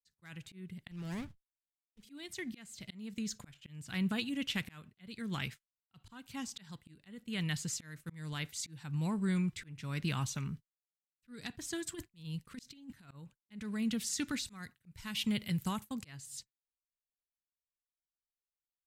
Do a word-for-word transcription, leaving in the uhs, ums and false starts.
gratitude, and more? If you answered yes to any of these questions, I invite you to check out Edit Your Life, a podcast to help you edit the unnecessary from your life so you have more room to enjoy the awesome. Through episodes with me, Christine Coe, and a range of super smart, compassionate, and thoughtful guests,